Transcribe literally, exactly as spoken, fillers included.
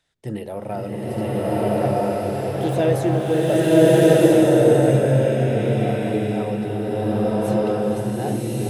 tener ahorrado lo que está ahorrado. Tú sabes si uno puede pasar de una a otra sin que cueste nada.